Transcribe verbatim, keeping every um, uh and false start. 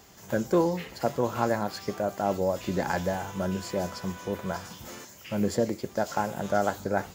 Tentu satu hal yang harus kita tahu bahwa tidak ada manusia yang sempurna. Manusia diciptakan antara laki-laki